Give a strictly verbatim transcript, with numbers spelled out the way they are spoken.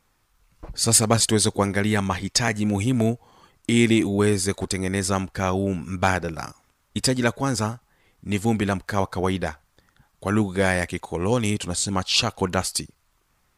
Sasa basi tuweze kuangalia mahitaji muhimu ili uweze kutengeneza mkaa huu mbadala. Hitaji la kwanza ni vumbi la mkaa wa kawaida. Kwa lugha ya kikoloni tunasema charcoal dust.